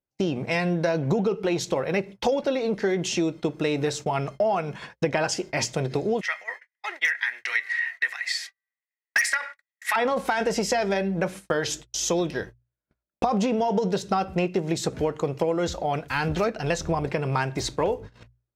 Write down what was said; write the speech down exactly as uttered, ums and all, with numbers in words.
Steam and the Google Play Store. And I totally encourage you to play this one on the Galaxy S twenty-two Ultra or on your Android device. Next up, Final Fantasy seven, The First Soldier. P U B G Mobile does not natively support controllers on Android unless gumamit ka ng Mantis Pro.